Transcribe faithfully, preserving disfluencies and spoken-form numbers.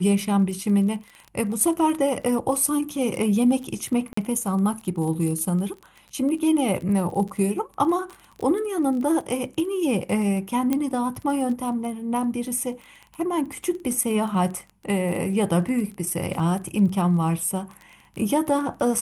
yaşam biçimini. E, bu sefer de e, o sanki e, yemek, içmek, nefes almak gibi oluyor sanırım. Şimdi gene e, okuyorum ama onun yanında e, en iyi e, kendini dağıtma yöntemlerinden birisi hemen küçük bir seyahat e, ya da büyük bir seyahat imkan varsa ya da e,